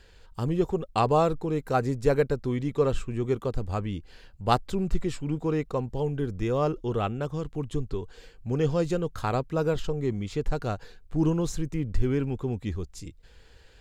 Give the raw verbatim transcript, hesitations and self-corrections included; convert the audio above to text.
আমি যখন আবার করে কাজের জায়গাটা তৈরি করার সুযোগের কথা ভাবি, বাথরুম থেকে শুরু করে কম্পাউণ্ডের দেওয়াল ও রান্নাঘর পর্যন্ত, মনে হয় যেন খারাপ লাগার সঙ্গে মিশে থাকা পুরনো স্মৃতির ঢেউয়ের মুখোমুখি হচ্ছি।